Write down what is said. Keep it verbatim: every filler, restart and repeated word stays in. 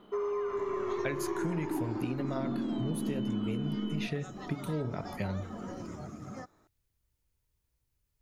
Als König von Dänemark musste er die wendische Bedrohung abwehren.